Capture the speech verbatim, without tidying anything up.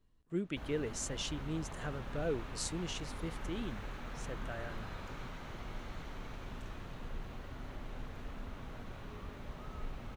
Ruby Gillis says she means to have a beau as soon as she's fifteen, said Diana.